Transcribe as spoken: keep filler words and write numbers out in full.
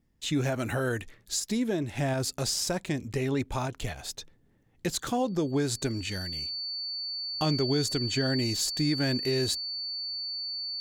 You haven't heard, Stephen has a second daily podcast. It's called The Wisdom Journey. On The Wisdom Journey, Stephen is